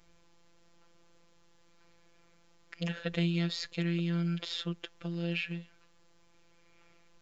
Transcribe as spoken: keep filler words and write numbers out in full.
дахадаевский район суд положи